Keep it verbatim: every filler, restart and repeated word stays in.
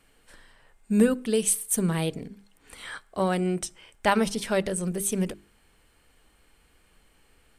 möglichst zu meiden. Und da möchte ich heute so ein bisschen mit